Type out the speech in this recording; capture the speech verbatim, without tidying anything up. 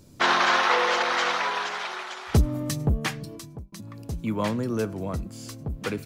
You only live once, but if